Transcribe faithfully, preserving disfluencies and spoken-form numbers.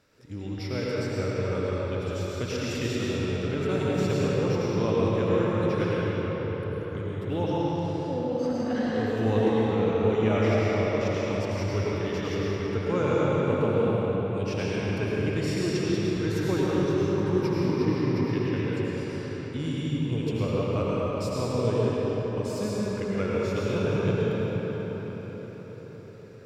И улучшается с каждым разом. То есть почти все сюжетные завязания, все про то, что главный герой вначале какой-нибудь лох. Вот, бояж, почти школьник или еще что-то такое, потом начинает какие-то недосилочки, происходит, и, ну, типа, основной посыл, как правило, все